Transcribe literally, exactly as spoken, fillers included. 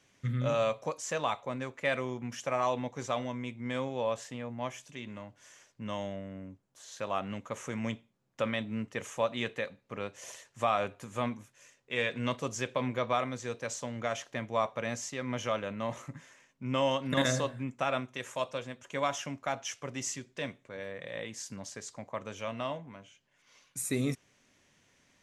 Uhum. Ah, qu- sei lá, quando eu quero mostrar alguma coisa a um amigo meu ou assim eu mostro e não, não, sei lá, nunca fui muito também de meter foto e até para, vá, te- vamos, é, não estou a dizer para me gabar, mas eu até sou um gajo que tem boa aparência, mas olha, não, não, não sou de me estar a meter fotos, nem porque eu acho um bocado desperdício de tempo, é, é isso, não sei se concordas já ou não, mas Sim,